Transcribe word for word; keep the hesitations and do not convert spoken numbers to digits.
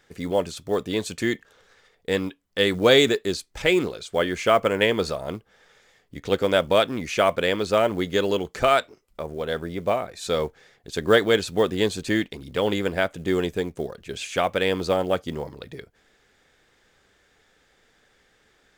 If you want to support the Institute in a way that is painless while you're shopping at Amazon, you click on that button, you shop at Amazon, we get a little cut of whatever you buy. So it's a great way to support the Institute, and you don't even have to do anything for it. Just shop at Amazon like you normally do.